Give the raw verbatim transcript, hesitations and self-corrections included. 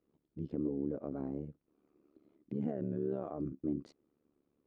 vi kan måle og veje. Vi havde møder om ment